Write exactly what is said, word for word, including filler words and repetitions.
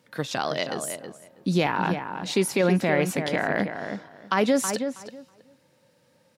Chrishell is. is. Yeah. yeah. She's feeling, She's very, feeling secure. very secure. I just, I just,